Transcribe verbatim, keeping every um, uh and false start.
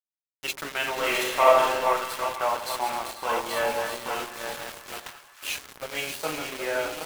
Instrumentally, it's probably the hardest song I was played yet. I mean, some of the uh,